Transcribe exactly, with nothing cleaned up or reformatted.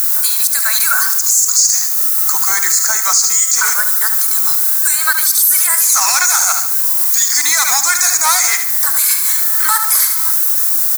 っている人がいるわ。ここより深い場所に行ける。どんなになってでも上まで引きずり上げる。ダメだ、陸には戻りたくない。ダメ、待って。